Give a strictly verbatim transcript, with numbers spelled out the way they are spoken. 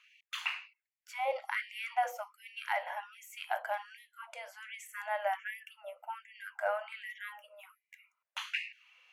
Jane alienda sokoni Alhamisi akanunua koti zuri sana la rangi nyekundu na gauni la rangi nyeupe.